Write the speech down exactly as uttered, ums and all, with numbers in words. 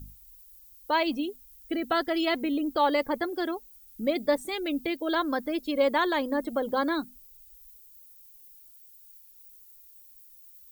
भाई जी, कृपा करियै बिलिंग तौले खत्म करो! में दसें मिंटें कोला मते चिरे दा लाइना च बलगा नां।